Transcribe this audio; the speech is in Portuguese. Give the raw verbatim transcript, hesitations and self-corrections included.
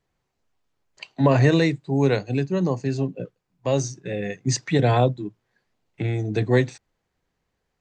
Uma releitura, releitura não, fez um, é, base, é, inspirado em The Great.